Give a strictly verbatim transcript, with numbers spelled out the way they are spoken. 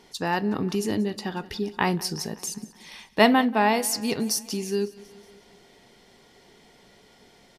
werden, um diese in der Therapie einzusetzen. Wenn man weiß, wie uns diese